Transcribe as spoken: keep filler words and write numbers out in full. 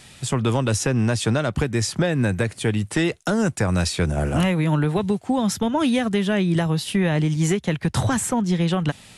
sur le devant de la scène nationale après des semaines d'actualité internationale. Oui, oui, on le voit beaucoup en ce moment. Hier déjà, il a reçu à l'Élysée quelques trois cents dirigeants de la